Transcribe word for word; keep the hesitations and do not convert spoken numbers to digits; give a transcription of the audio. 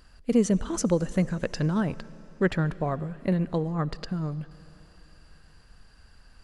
"It is impossible to think of it tonight," returned Barbara in an alarmed tone.